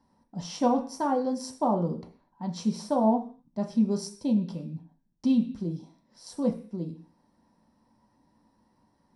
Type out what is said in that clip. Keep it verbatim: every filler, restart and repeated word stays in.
A short silence followed, and she saw that he was thinking deeply, swiftly.